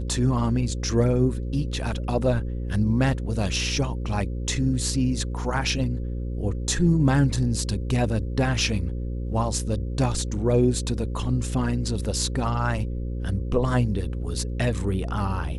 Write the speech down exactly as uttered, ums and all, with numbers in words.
two armies drove each at other and met with a shock like two seas crashing or two mountains together dashing, whilst the dust rose to the confines of the sky and blinded was every eye.